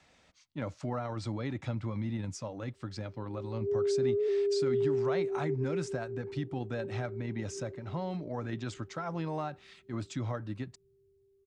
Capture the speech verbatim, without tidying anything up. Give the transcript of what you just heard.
you know, four hours away to come to a meeting in Salt Lake, for example, or let alone Park City. So you're right. I've noticed that, that people that have maybe a second home or they just were traveling a lot, it was too hard to get to.